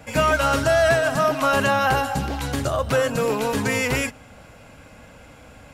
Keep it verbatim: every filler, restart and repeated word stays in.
गड़ले हमरा तबे नु भी